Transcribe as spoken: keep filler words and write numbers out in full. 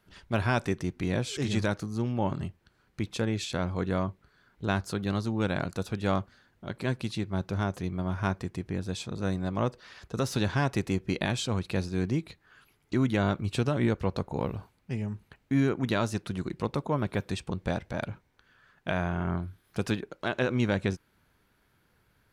Mert há té té pé es, igen. Kicsit át tud zoomolni pitcheléssel, hogy a, látszódjon az u er el. Tehát, hogy a, a kicsit már a hátrébb, mert már há té té pé es az elején nem maradt. Tehát az, hogy a há té té pé es, ahogy kezdődik, ő ugye micsoda? Ő a protokoll. Igen. Ő ugye azért tudjuk, hogy protokoll, meg kettős pont per per. E, tehát, hogy mivel kezdődik?